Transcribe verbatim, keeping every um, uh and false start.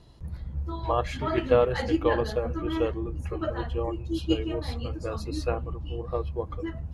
Marshall guitarist Nicholas Andrews Earle recruited John Slivers and bassist Samuel Moorhouse Walker.